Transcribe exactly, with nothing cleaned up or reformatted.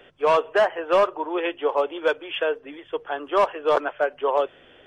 یازده هزار گروه جهادی و بیش از دویست و پنجاه هزار نفر جهادی